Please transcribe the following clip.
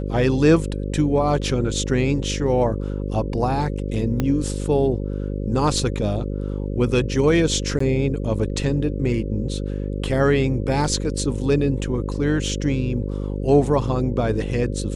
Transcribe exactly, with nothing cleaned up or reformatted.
I lived to watch on a strange shore a black and youthful Nausicaa with a joyous train of attendant maidens carrying baskets of linen to a clear stream overhung by the heads of